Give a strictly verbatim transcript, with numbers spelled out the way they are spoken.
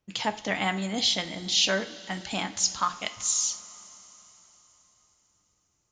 and kept their ammunition in shirt and pants pockets.